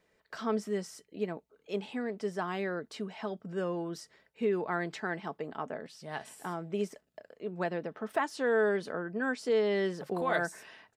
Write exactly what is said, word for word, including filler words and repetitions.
comes this, you know, inherent desire to help those who are in turn helping others. Yes. Um, these, whether they're professors or nurses of or course.